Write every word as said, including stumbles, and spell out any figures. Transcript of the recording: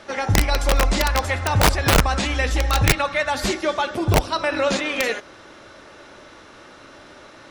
Diga al colombiano que estamos en los madriles y en Madrid no queda sitio para el puto James Rodríguez.